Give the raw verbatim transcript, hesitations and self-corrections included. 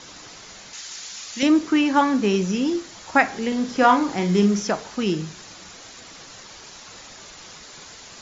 Lim Quee Hong Daisy, Quek Ling Kiong and Lim Seok Hui.